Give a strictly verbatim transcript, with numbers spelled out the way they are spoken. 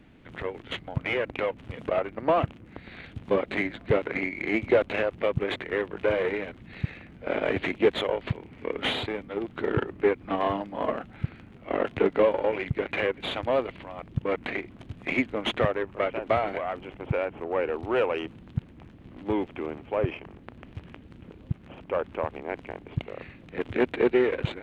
Control this morning. He hadn't talked to me about it in a month, but he's got he he got to have publicity every day, and uh, if he gets off of uh, Sihanouk or Vietnam or or De Gaulle, he's got to have it some other front. But he he's going to start everybody to buy. Well, I was just going to say that's the way to really move to inflation. Start talking that kind of stuff. It it it is.